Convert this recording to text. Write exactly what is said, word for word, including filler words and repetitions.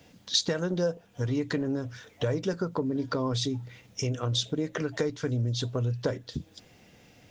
stellende rekeninge, duidelike kommunikasie en aanspreeklikheid van die munisipaliteit.